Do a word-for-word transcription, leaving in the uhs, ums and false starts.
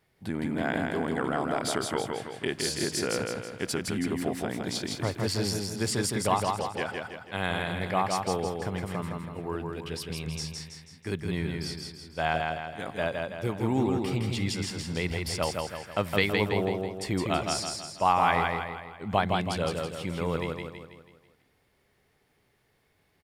doing that and going around that circle. It's it's a it's a beautiful thing to see. Right. This is this is the gospel. Yeah. And the gospel coming from a word that just means good news, that that the ruler King Jesus has made himself available to us by by means of humility.